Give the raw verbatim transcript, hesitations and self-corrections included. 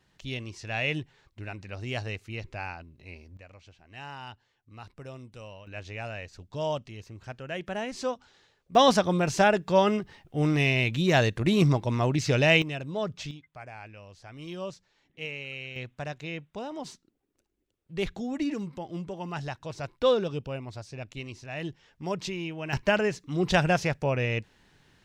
aquí en Israel durante los días de fiesta eh, de Rosh Hashaná, más pronto la llegada de Sukkot y de Simchat Torah. Y para eso vamos a conversar con un eh, guía de turismo, con Mauricio Leiner, Mochi para los amigos, eh, para que podamos descubrir un, po un poco más las cosas, todo lo que podemos hacer aquí en Israel. Mochi, buenas tardes, muchas gracias por... Eh...